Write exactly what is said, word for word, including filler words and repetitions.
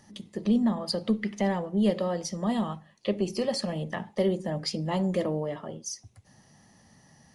linnaosa Tupiktänava viietoalise maja trepist üles ronida, tervitanuks sind vänge roojahais.